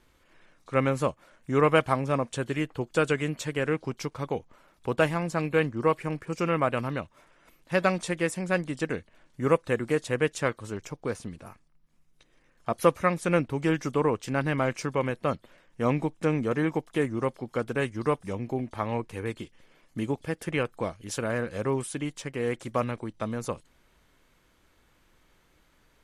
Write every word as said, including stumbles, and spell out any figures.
그러면서 유럽의 방산업체들이 독자적인 체계를 구축하고 보다 향상된 유럽형 표준을 마련하며 해당 체계 생산기지를 유럽 대륙에 재배치할 것을 촉구했습니다. 앞서 프랑스는 독일 주도로 지난해 말 출범했던 영국 등 열일곱 개 유럽 국가들의 유럽 영공 방어 계획이 미국 패트리엇과 이스라엘 에로우 쓰리 체계에 기반하고 있다면서